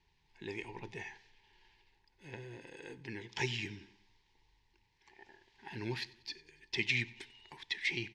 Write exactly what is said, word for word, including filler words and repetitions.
الذي أورده ابن القيم عن وفد تجيب أو تجيب